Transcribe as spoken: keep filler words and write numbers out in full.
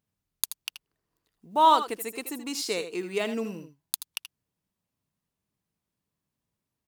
Ball ketekete bi hyɛ ewia no mu.